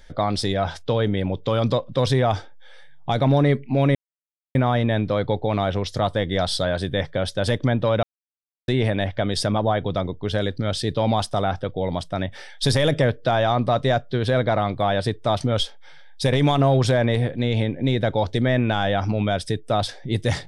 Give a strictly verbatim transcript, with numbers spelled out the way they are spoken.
kansia toimii, mutta toi on to, tosiaan aika moni, moninainen toi kokonaisuus strategiassa ja sitten ehkä jos sitä segmentoidaan siihen ehkä, missä mä vaikutan, kun kyselit myös siitä omasta lähtökulmasta, niin se selkeyttää ja antaa tiettyä selkärankaa ja sitten taas myös se rima nousee, niin niihin, niitä kohti mennään ja mun mielestä sitten taas itse